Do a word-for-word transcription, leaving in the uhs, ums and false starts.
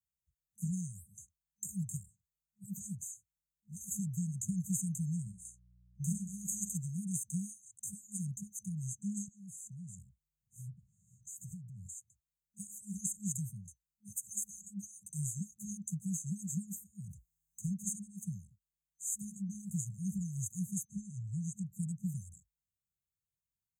Grave, delicate, complex, often due to twentieth century news. Gave access to the latest news, trends, and tips on his email season. Stay blessed. Every history is different. Let's get started back as you want to push your dreams forward. ten percent of the time. Starting Bank is an authorized F S P and registered credit provider.